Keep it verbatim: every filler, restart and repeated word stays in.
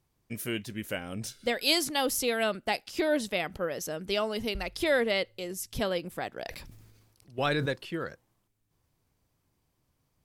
food to be found. There is no serum that cures vampirism. The only thing that cured it is killing Frederick. Why did that cure it?